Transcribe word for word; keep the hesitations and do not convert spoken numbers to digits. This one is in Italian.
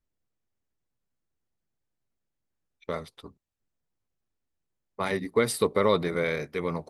certo. Ma di questo però deve- devono